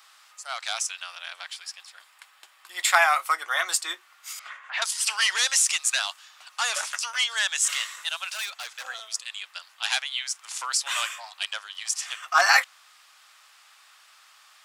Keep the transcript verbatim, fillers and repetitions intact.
So I'll cast it now that I have actually skins for him. You can try out fucking Rammus, dude. I have three Rammus skins now. I have three Rammus skins, and I'm gonna tell you, I've never used any of them. I haven't used the first one. Like, oh, I never used it. I actually.